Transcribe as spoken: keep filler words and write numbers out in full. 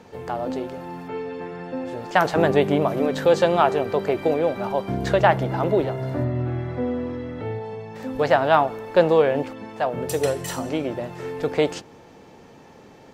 能达到这一点，就是这样成本最低嘛，因为车身啊这种都可以共用，然后车架底盘不一样。我想让更多人在我们这个场地里边就可以体